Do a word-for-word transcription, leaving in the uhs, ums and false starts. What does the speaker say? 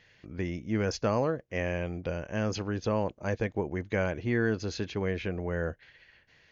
the U S dollar, and uh, as a result, I think what we've got here is a situation where